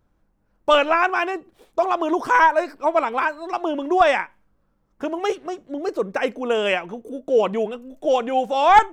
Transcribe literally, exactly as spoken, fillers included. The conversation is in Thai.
เปิดร้านมาเนี่ยต้องรับมือลูกค้าแล้วเขามาหลังร้านต้องรับมือมึงด้วยอ่ะคือมึงไม่ไม่มึงไม่สนใจกูเลยอ่ะกูโกรธอยู่กูโกรธอยู่ฝน